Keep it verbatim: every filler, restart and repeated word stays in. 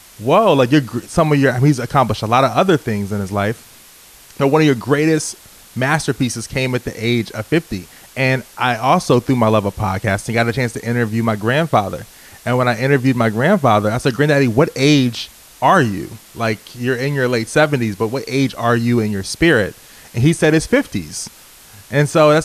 Whoa, like you're some of your, I mean, he's accomplished a lot of other things in his life. So one of your greatest masterpieces came at the age of fifty. And I also, through my love of podcasting, got a chance to interview my grandfather. And when I interviewed my grandfather, I said, Granddaddy, what age are you? Like, you're in your late seventies, but what age are you in your spirit? And he said his fifties. And so that's